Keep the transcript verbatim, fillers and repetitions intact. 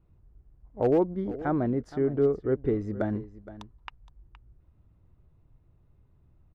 Ɔwɔ bi ama ne tiri do repɛ edziban.